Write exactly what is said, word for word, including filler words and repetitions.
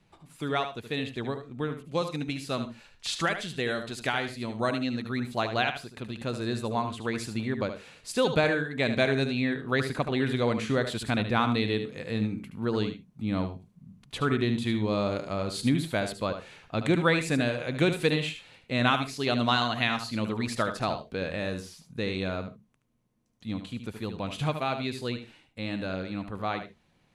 throughout the finish. There were, were was going to be some stretches there of just guys, you know, running in the green flag laps that could, because it is the longest race of the year, but still better, again, better than the year race a couple of years ago when Truex just kind of dominated and really, you know, turned it into a, a snooze fest. But a good race and a, a good finish. And obviously on the mile and a half, you know, the restarts help as they, uh, you know, keep the field bunched up, obviously, and, uh, you know, provide